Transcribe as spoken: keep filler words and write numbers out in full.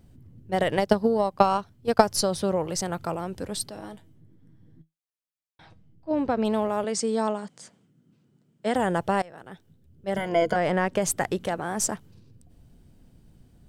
Merenneito huokaa ja katsoo surullisena kalanpyrystöään. Kumpa minulla olisi jalat? Eräänä päivänä Merenneito ei enää kestä ikäväänsä.